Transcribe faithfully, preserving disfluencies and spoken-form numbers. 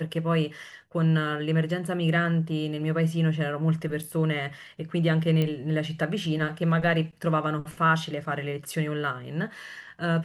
perché poi con l'emergenza migranti nel mio paesino c'erano molte persone e quindi anche nel- nella città vicina che magari trovavano facile fare le lezioni online. Eh,